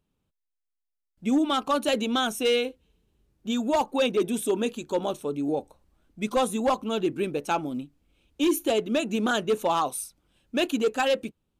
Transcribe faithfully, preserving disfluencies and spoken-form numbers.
The woman come tell the man say the work wey they do so make he comot for the work because the work no dey bring better money. Instead, make the man dey for house, make he dey carry pikin